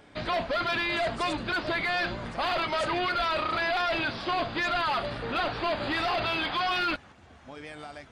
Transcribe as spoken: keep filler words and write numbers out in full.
Cofemería con Trezeguet arman una Real Sociedad, la sociedad del gol. Muy bien la lectura.